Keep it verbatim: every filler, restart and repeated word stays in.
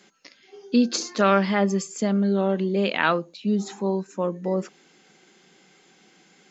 Each star has a similar layout, useful for both